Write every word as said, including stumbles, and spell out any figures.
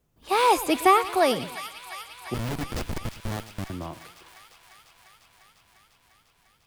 Yes, exactly. Mark.